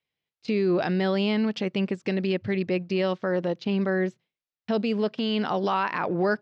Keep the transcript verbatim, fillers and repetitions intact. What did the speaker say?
to a million, which I think is going to be a pretty big deal for the chambers. He'll be looking a lot at work